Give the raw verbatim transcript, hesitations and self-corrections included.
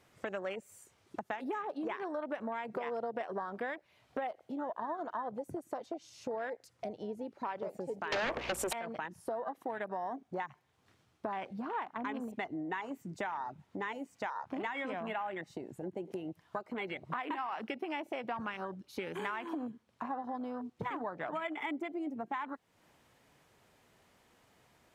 for the lace effect? Yeah, you yeah. need a little bit more. I'd go yeah. a little bit longer. But, you know, all in all, this is such a short and easy project this to fun. do. This is and so fun. so affordable. Yeah. But, yeah, I mean. I'm smitten. Nice job. Nice job. And now you're you. looking at all your shoes and thinking, what can I do? I know. Good thing I saved all my old shoes. Now I can have a whole new yeah. wardrobe. Well, and, and dipping into the fabric.